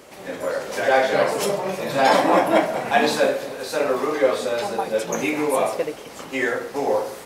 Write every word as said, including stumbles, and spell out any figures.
And where? Jackson. Exactly. I just said, Senator Rubio says that, that when he grew up here, poor,